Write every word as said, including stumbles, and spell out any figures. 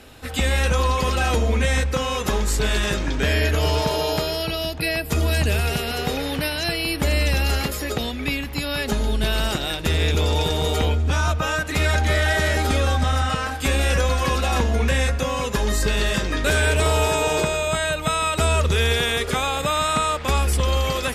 Quiero la une todo un sendero. Lo que fuera una idea se convirtió en un anhelo. La patria que yo más quiero la une todo un sendero.